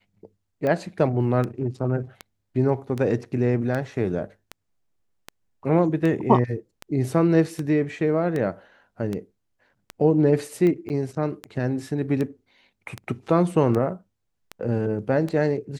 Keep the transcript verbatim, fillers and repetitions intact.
Gerçekten bunlar insanı bir noktada etkileyebilen şeyler. Ama bir de Ama e, insan nefsi diye bir şey var ya, hani o nefsi insan kendisini bilip tuttuktan sonra, e, bence hani